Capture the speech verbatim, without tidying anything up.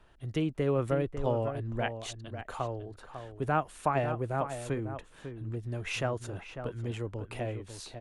Indeed, they were very poor and wretched and cold, without fire, without food, and with no shelter but miserable caves.